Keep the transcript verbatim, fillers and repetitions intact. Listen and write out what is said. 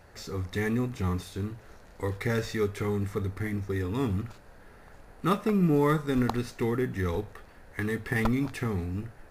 of Daniel Johnston or Cassiotone for the painfully alone, nothing more than a distorted yelp and a panging tone